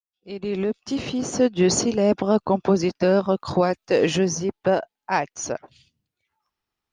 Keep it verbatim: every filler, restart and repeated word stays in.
Il est le petit-fils du célèbre compositeur croate Josip Hatze.